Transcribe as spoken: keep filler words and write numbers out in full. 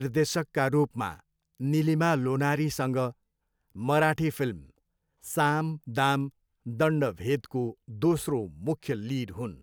निर्देशकका रूपमा निलिमा लोनारीसँग मराठी फिल्म साम, दाम, दण्ड, भेदको दोस्रो मुख्य लिड हुन्।